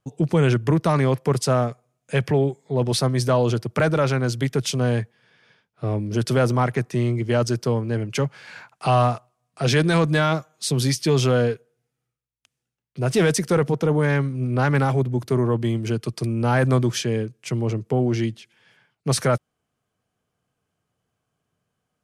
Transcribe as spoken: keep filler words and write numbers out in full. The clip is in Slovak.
úplne, že brutálny odporca Apple, lebo sa mi zdalo, že to predražené, zbytočné, um, že to viac marketing, viac je to neviem čo. A až jedného dňa som zistil, že na tie veci, ktoré potrebujem, najmä na hudbu, ktorú robím, že toto najjednoduchšie, čo môžem použiť, no skrátka